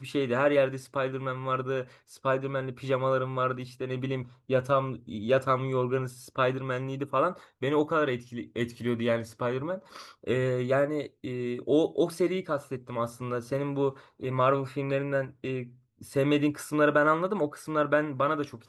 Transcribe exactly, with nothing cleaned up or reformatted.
bir şeydi. Her yerde Spider-Man vardı. Spider-Man'li pijamalarım vardı. İşte ne bileyim yatağım, yatağımın yorganı Spider-Man'liydi falan. Beni o kadar etkili, etkiliyordu yani Spider-Man. Ee, yani e, o, o seriyi kastettim aslında. Senin bu e, Marvel filmlerinden e, sevmediğin kısımları ben anladım. O kısımlar ben bana da çok